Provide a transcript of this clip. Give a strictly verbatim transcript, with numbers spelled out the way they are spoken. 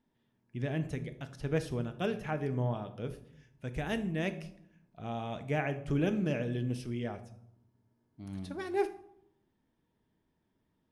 إذا أنت اقتبست ونقلت هذه المواقف فكأنك آه قاعد تلمع للنسويات. تبع نفس